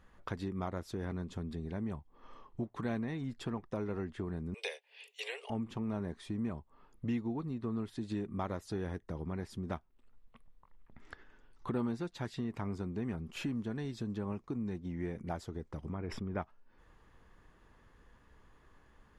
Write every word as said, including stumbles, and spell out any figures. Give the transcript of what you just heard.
가지 말았어야 하는 전쟁이라며 우크라이나에 이천억 달러를 지원했는데 이는 엄청난 액수이며 미국은 이 돈을 쓰지 말았어야 했다고 말했습니다. 그러면서 자신이 당선되면 취임 전에 이 전쟁을 끝내기 위해 나서겠다고 말했습니다.